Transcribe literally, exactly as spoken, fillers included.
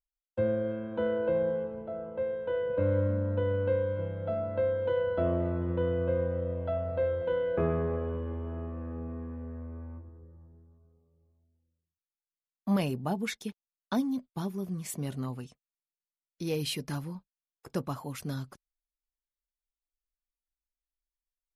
Моей бабушке Анне Павловне Смирновой. Я ищу того, кто похож на окно.